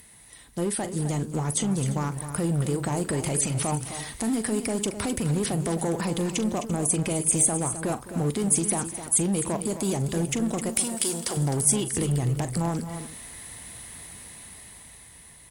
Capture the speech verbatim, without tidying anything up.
女發言人華春瑩話：佢唔了解具體情況，但係佢繼續批評呢份報告係對中國內政嘅指手畫腳、無端指責，指美國一啲人對中國嘅偏見同無知令人不安。